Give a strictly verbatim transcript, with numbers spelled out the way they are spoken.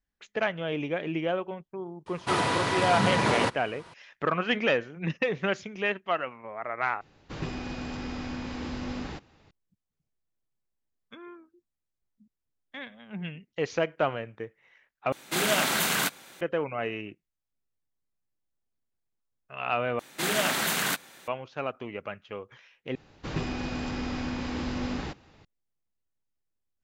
extraño ahí liga- ligado con su, con su propia jerga y tal, ¿eh? Pero no es inglés, no es inglés para, para nada. Mm, mm, exactamente. Había, fíjate uno ahí. A ver, va- vamos a la tuya, Pancho. El